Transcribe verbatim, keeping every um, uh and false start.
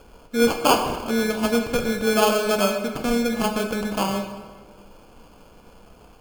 He was stopped under the heavy foot and blew out a letter, which claimed the profits and his eyes.